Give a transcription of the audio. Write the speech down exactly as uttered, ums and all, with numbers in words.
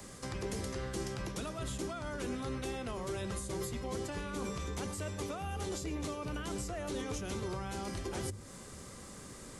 Well, I wish you were in London or in some seaport town. I'd set my foot on the steamboat and I'd sail the ocean round. I'd